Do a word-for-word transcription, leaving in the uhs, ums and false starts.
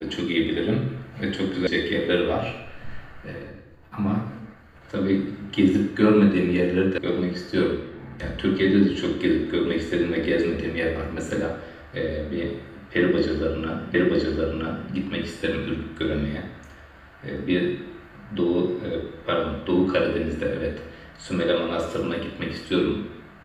çok iyi bilirim ve çok güzel yerleri var. Ee, ama tabii gezip görmediğim yerleri de görmek istiyorum. Yani Türkiye'de de çok gezip görmek istediğim ve gezmediğim yer var. Mesela e, bir peri bacalarına, peri bacalarına gitmek isterim Ürgüp göremeye. E, bir Doğu, e, pardon, Doğu Karadeniz'de evet Sümele Manastırı'na gitmek istiyorum.